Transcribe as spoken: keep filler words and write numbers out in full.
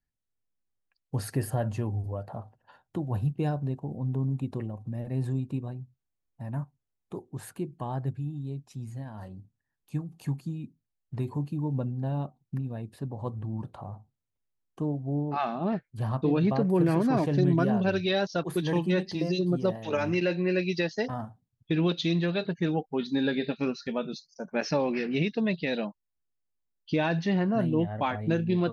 उसके साथ जो हुआ था। तो वहीं पे आप देखो, उन दोनों की तो लव मैरिज हुई थी भाई, है ना। तो उसके बाद भी ये चीज़ें आई, क्यों? क्योंकि देखो कि वो बंदा अपनी वाइफ से बहुत दूर था। तो वो हाँ, यहाँ तो पे वही तो बात बोल फिर रहा से हूँ ना, सोशल फिर मन मीडिया आ भर गई। गया, सब उस कुछ हो लड़की गया, ने चीजें क्लेम मतलब किया है पुरानी भाई। लगने लगी जैसे। हाँ फिर वो चेंज हो गया, तो फिर वो खोजने लगे, तो फिर उसके बाद उसके साथ वैसा हो गया। यही तो मैं कह रहा हूँ कि आज जो है ना, नहीं लोग यार भाई, पार्टनर भी ये तो